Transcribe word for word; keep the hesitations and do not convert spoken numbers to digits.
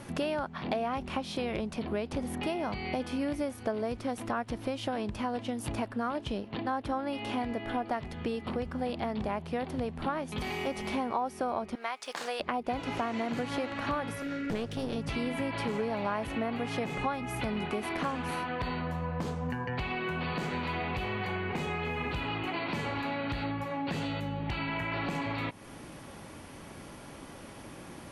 Scale A I Cashier Integrated Scale. It uses the latest artificial intelligence technology. Not only can the product be quickly and accurately priced, it can also automatically identify membership cards, making it easy to realize membership points and discounts.